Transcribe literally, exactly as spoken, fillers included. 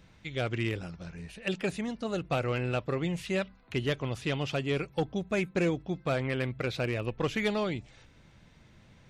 Gabriel Álvarez. El crecimiento del paro en la provincia, que ya conocíamos ayer, ocupa y preocupa en el empresariado. Prosiguen hoy